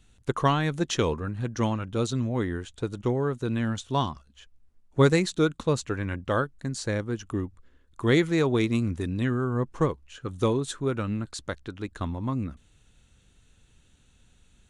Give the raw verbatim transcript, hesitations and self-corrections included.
The cry of the children had drawn a dozen warriors to the door of the nearest lodge, where they stood clustered in a dark and savage group, gravely awaiting the nearer approach of those who had unexpectedly come among them.